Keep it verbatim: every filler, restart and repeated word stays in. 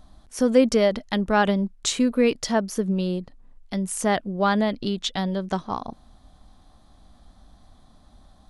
So they did, and brought in two great tubs of mead, and set one at each end of the hall.